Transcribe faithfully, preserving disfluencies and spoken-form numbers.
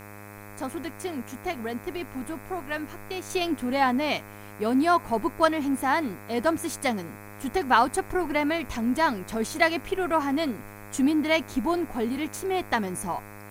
저소득층 주택 렌트비 보조 프로그램 확대 시행 조례안에 연이어 거부권을 행사한 애덤스 시장은 주택 바우처 프로그램을 당장 절실하게 필요로 하는 주민들의 기본 권리를 침해했다면서